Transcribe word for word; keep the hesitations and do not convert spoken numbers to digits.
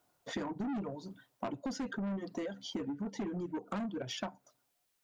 fait en deux mille onze par le Conseil communautaire qui avait voté le niveau un de la charte.